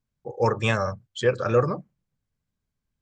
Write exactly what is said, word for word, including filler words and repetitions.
horneado, ¿cierto? Al horno.